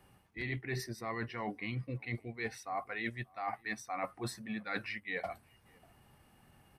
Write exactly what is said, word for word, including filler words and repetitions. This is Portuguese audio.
Ele precisava de alguém com quem conversar para evitar pensar na possibilidade de guerra.